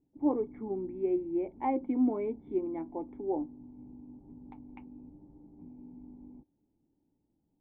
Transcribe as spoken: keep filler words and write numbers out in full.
poro chumbi e iye aeto imoye chieng' nyaka otuo.